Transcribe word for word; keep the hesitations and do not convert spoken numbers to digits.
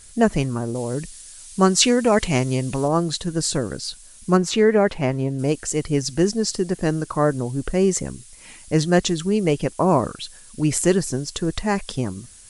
"Nothing, my lord. Monsieur d'Artagnan belongs to the service. Monsieur d'Artagnan makes it his business to defend the cardinal who pays him, as much as we make it ours, we citizens, to attack him.